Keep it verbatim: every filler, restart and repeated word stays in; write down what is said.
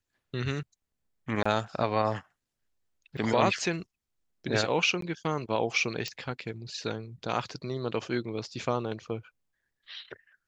Mhm. Ja, aber bin mir auch nicht. Kroatien bin ich Ja, auch schon gefahren, war auch schon echt kacke, muss ich sagen. Da achtet niemand auf irgendwas, die fahren einfach.